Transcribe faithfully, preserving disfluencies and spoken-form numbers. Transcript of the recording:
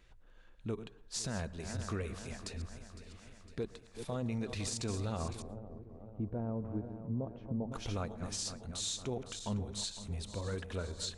looked sadly and gravely at him, but finding that he still laughed, he bowed with much mock politeness and stalked onwards in his borrowed clothes.